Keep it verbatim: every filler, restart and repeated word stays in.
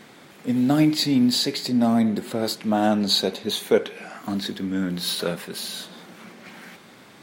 In nineteen sixty-nine, the first man set his foot onto the moon's surface.